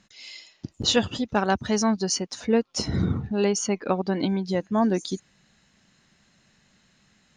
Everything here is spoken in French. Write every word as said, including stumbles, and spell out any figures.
Surpris par la présence de cette flotte, Laseg ordonne immédiatement de quitter.